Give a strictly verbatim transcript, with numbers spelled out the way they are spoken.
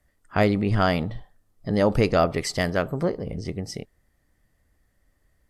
hiding behind, and the opaque object stands out completely, as you can see.